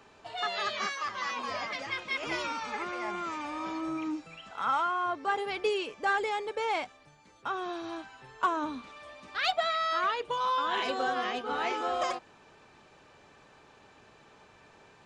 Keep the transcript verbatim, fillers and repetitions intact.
ආ බර වැඩි දාලා යන්න බෑ. ආ ආ අයිබෝ අයිබෝ අයිබෝ අයිබෝ